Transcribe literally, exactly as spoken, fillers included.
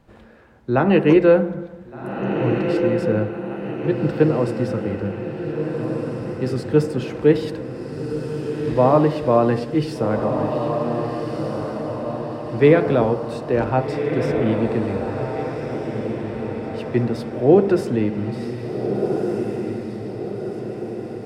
Lange Rede, und ich lese mittendrin aus dieser Rede. Jesus Christus spricht: Wahrlich, wahrlich, ich sage euch, wer glaubt, der hat das ewige Leben. Ich bin das Brot des Lebens.